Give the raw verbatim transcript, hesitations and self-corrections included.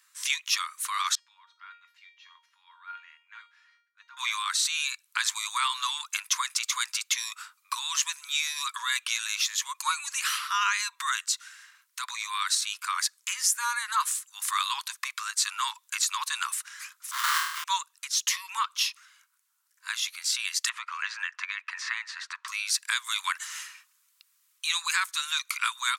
future for our sport and the future for rallying. Now, the W R C, as we well know, in twenty twenty-two goes with new regulations. We're going with the hybrid W R C cars. Is that enough? Well, for a lot of people, it's not. It's not enough. Well, it's too much. As you can see, it's difficult, isn't it, to get consensus to please everyone. You know, we have to look at where